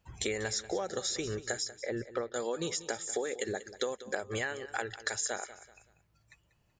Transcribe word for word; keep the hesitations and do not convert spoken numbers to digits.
que en las cuatro cintas el protagonista fue el actor Damián Alcázar.